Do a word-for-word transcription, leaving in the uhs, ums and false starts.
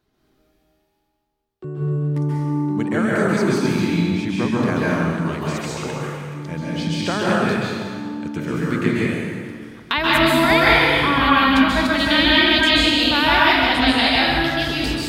When Erica was fifteen, she wrote down her life story, and she started at the very beginning. I was born on October twenty-ninth, nineteen eighty-five, and was my ever cute